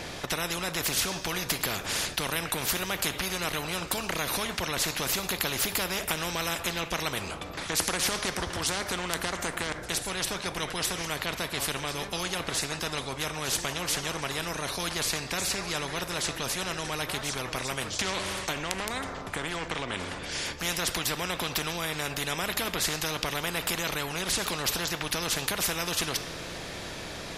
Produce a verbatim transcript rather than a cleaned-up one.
Tratará de una decisión política. Torrent confirma que pide una reunión con Rajoy por la situación que califica de anómala en el Parlamento. Es por eso que he proposat en una carta que... Es por esto que he propuesto en una carta que he firmado hoy al presidente del gobierno español, señor Mariano Rajoy, a sentarse y dialogar de la situación anómala que vive el Parlamento. Anómala que vive el Parlamento. Mientras Puigdemont continúa en Dinamarca, el presidente del Parlamento quiere reunirse con los tres diputados encarcelados y los